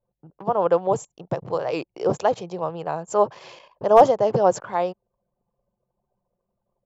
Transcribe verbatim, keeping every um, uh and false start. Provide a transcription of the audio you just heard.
one of the most impactful. Like it was life changing for me lah. So when I watched the entire film I was crying